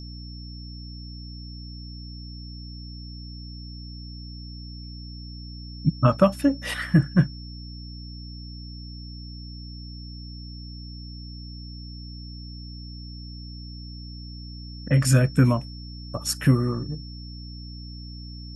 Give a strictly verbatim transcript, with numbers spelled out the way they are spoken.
Ah, parfait. Exactement. Parce que